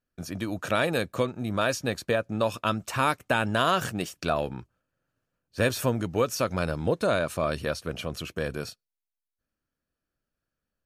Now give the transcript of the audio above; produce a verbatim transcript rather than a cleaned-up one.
In die Ukraine konnten die meisten Experten noch am Tag danach nicht glauben. Selbst vom Geburtstag meiner Mutter erfahre ich erst, wenn es schon zu spät ist.